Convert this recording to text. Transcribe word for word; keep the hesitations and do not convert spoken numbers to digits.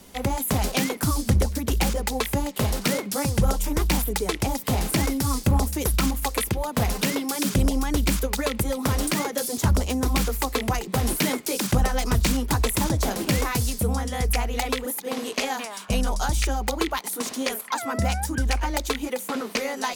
That's it, and it comes with the pretty edible fat cat. Good brain, well trained, I pass the damn F-cat. Tell me how I'm throwing fits, I'm a fucking sport brat. Give me money, give me money, this the real deal, honey. Soy dozen chocolate in the motherfucking white bunny. Slim thick, but I like my jean pockets hella chubby. Hey, how you doing, little daddy? Let me whisper in your ear. Ain't no Usher, but we bout to switch gears. Arch my back, toot it up, I let you hit it from the rear like